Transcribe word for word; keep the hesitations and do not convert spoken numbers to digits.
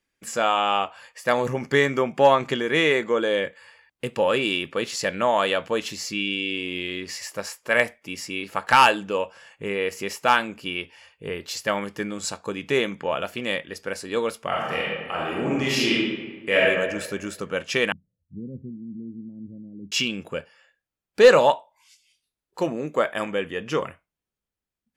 stiamo rompendo un po' anche le regole, e poi, poi ci si annoia, poi ci si, si sta stretti, si fa caldo, e si è stanchi, e ci stiamo mettendo un sacco di tempo. Alla fine l'Espresso di Hogwarts parte alle undici e arriva giusto giusto per cena. Vero che gli inglesi mangiano alle cinque, però comunque è un bel viaggione.